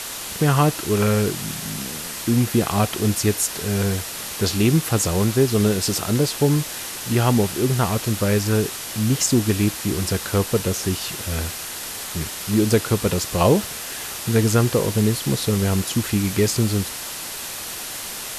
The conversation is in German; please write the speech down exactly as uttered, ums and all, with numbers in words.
mehr hat oder irgendwie Art uns jetzt äh, das Leben versauen will, sondern es ist andersrum. Wir haben auf irgendeine Art und Weise nicht so gelebt, wie unser Körper das sich, äh, wie unser Körper das braucht, unser gesamter Organismus, sondern wir haben zu viel gegessen, sind